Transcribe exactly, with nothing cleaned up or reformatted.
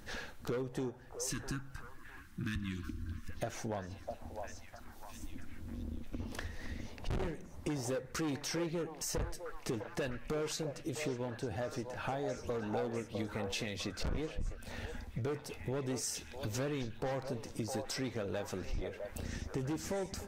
Go to Setup menu, F one. Here is the pre-trigger set to ten percent. If you want to have it higher or lower, you can change it here. But what is very important is the trigger level here. The default